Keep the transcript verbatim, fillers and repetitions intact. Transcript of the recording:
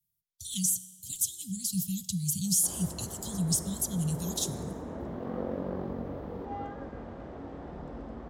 Plus, Quince only works with factories that use safe, ethical, and responsible manufacturing.